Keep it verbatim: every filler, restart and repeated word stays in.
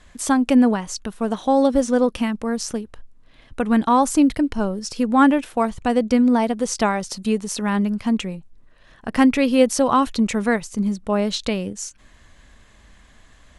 sunk in the west before the whole of his little camp were asleep. But when all seemed composed, he wandered forth by the dim light of the stars to view the surrounding country, a country he had so often traversed in his boyish days.